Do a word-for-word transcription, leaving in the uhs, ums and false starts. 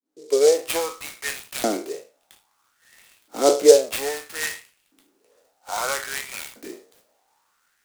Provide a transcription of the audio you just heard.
pregio di virtute, a piangere alla gregge.